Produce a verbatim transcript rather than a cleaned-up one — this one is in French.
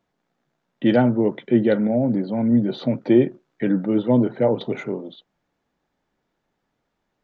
Il invoque également des ennuis de santé et le besoin de faire autre chose.